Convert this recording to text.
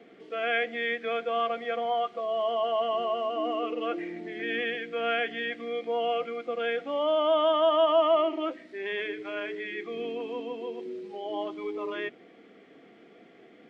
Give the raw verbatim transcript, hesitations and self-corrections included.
Degni de dormir encore, éveillez-vous mon doux trésor, éveillez-vous mon doux trésor.